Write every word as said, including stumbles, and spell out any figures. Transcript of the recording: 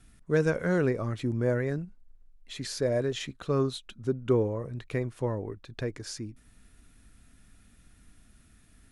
"Rather early, aren't you, Marian?" she said as she closed the door and came forward to take a seat.